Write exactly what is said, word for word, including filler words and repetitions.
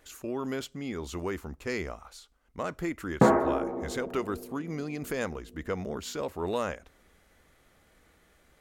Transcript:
Four missed meals away from chaos. My Patriot Supply has helped over three million families become more self-reliant.